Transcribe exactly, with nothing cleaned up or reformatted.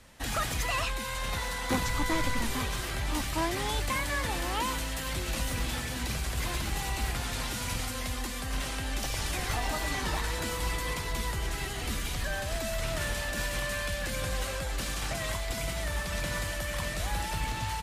こっちで持ちこたえてください。ここにいたのね。